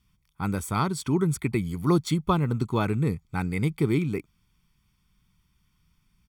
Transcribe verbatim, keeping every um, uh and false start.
அந்த sir students கிட்ட இவ்ளோ சீப்பா நடந்துக்குவாருன்னு நான் நினைக்கவே இல்லை.